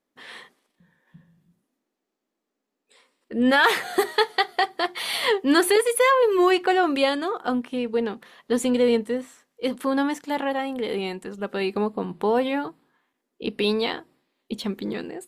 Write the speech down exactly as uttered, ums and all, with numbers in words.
No, no sé si sea muy colombiano, aunque bueno, los ingredientes, eh, fue una mezcla rara de ingredientes. La pedí como con pollo y piña y champiñones.